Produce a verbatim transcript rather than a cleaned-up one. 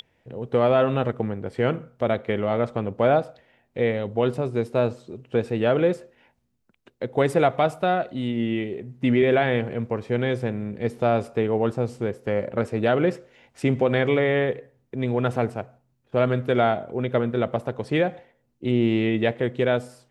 Te voy a dar una recomendación para que lo hagas cuando puedas. Eh, bolsas de estas resellables, eh, cuece la pasta y divídela en, en porciones en estas, te digo, bolsas este, resellables sin ponerle ninguna salsa. Solamente la, únicamente la pasta cocida y ya que quieras